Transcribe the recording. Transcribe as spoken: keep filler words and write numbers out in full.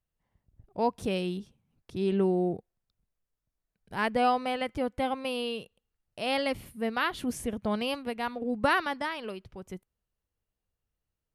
אוקיי, כאילו, עד היום העליתי יותר מאלף ומשהו סרטונים, וגם רובם עדיין לא התפוצץ.